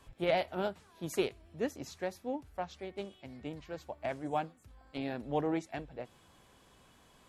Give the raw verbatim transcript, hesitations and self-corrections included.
He, uh, he said, this is stressful, frustrating, and dangerous for everyone, uh, motorists and pedestrians.